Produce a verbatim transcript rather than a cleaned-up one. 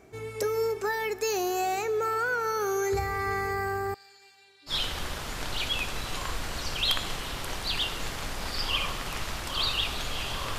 तू भर दे मौला।